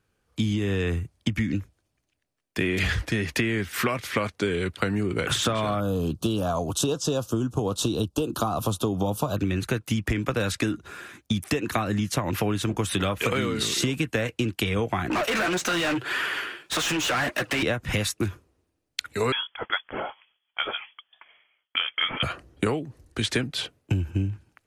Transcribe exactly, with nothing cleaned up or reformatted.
i, øh, i byen. Det, det, det er et flot, flot øh, præmieudvalg. Så øh, det er jo til at, til at føle på, og til at i den grad forstå, hvorfor at mennesker, de pimper deres skid i den grad i Litauen, for ligesom at gå stille op. Jo, fordi jo, jo. Sikke da en gaveregn. Og et eller andet sted, Jan, så synes jeg, at det er passende. Jo, jo bestemt. Mm-hmm.